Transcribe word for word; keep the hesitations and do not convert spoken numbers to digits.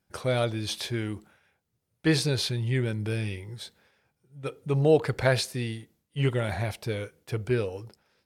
cloud is to business and human beings, the, the more capacity you're going to have to, to build